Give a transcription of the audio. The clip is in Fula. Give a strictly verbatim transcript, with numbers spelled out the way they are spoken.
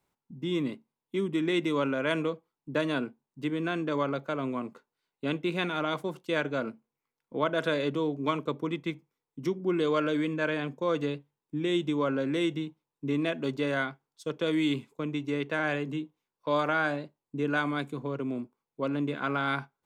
diine, iwde leydi walla rendo, dañal, jibinande walla kala gonka. Yanti hen ala fof ceergal waɗata e dow gonka politique juɓɓule walla windareyankoje leydi walla leydi ndi neɗɗo jeeya so tawi ko ndi jeytare ndi hoorare ndi laamaki hoore mum walla ndi ala